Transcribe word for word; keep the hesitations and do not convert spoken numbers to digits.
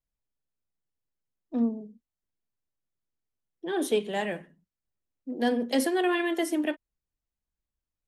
Mm. No, sí, claro. No, eso normalmente siempre